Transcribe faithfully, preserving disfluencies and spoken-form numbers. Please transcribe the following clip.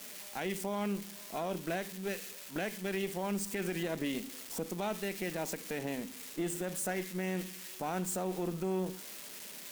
IPhone और black blackberry phones के ज़रिए भी खुतबा देखे जा सकते हैं। इस वेबसाइट में पाँच सौ उर्दू